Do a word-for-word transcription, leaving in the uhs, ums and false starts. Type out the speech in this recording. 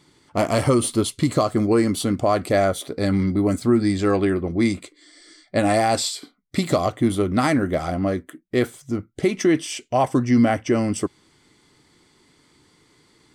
I, I host this Peacock and Williamson podcast, and we went through these earlier in the week. And I asked Peacock, who's a Niner guy, I'm like, if the Patriots offered you Mac Jones for